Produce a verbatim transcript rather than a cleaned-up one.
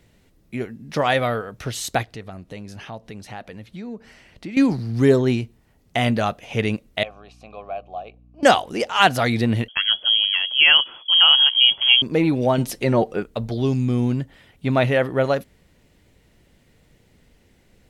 you know, drive our perspective on things and how things happen. If you did you really end up hitting every single red light? No, the odds are you didn't hit. Maybe once in a, a blue moon, you might hit every red light.